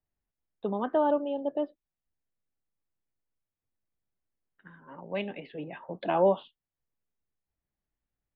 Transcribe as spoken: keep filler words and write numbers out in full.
¿Tu mamá te va a dar un millón de pesos? Ah, bueno, eso ya es otra voz.